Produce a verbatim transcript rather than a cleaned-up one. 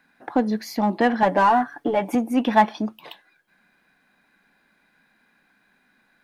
production d'œuvres d'art, la didigraphie.